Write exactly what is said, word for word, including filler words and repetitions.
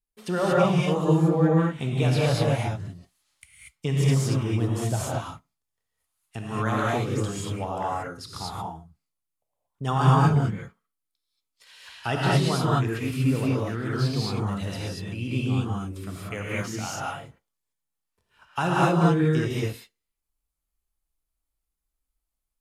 Throw him overboard, and guess what happened? Instantly the wind stopped, and miraculously the water was calm. Now I wonder, I just, I just wonder, wonder if you feel like you're in a storm that has been beating on you from every side. I wonder if